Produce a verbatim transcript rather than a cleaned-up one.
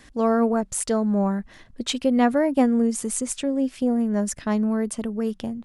Laura wept still more, but she could never again lose the sisterly feeling those kind words had awakened.